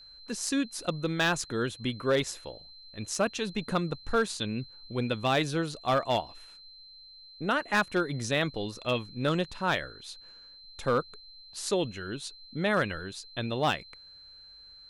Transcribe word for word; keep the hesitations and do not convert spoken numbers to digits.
The suits of the maskers be graceful, and such as become the person when the visors are off, not after examples of known attires, Turk, soldiers, mariners, and the like.